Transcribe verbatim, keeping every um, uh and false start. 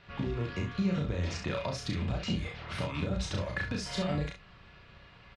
in ihre Welt der Osteopathie. Vom Nerd Talk bis zur Anekdote.